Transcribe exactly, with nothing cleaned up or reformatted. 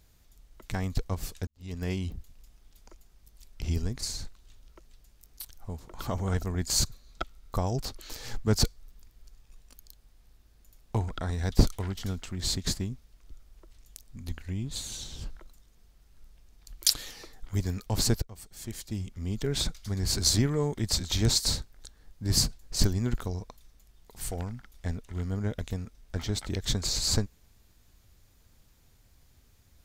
kind of a D N A helix, however it's called. But oh, I had original three hundred sixty degrees with an offset of fifty meters. When it's zero, it's just this cylindrical form, and remember, I can adjust the action center